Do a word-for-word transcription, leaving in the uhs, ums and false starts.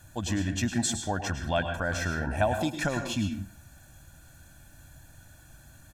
told you that you can support your blood pressure and healthy CoQ